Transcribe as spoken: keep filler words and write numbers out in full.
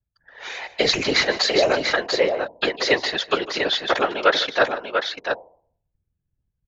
És llicenciada en Dret i en Ciències Polítiques per la Universitat.